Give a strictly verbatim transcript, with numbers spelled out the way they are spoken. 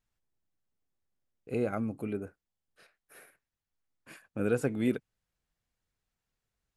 ايه يا عم كل ده؟ مدرسة كبيرة.